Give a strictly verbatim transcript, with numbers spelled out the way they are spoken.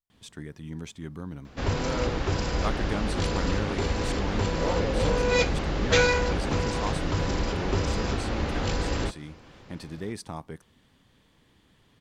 History at the University of Birmingham. Doctor Gumbs is primarily a historian of his interests also include global service and counter-C and to today's topic,